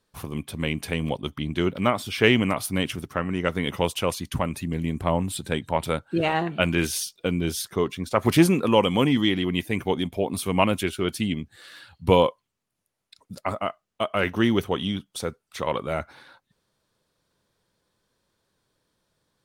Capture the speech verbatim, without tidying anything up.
for them to maintain what they've been doing. And that's a shame, and that's the nature of the Premier League. I think it cost Chelsea twenty million pounds to take Potter yeah. and his and his coaching staff, which isn't a lot of money, really, when you think about the importance of a manager to a team. But I, I, I agree with what you said, Charlotte, there.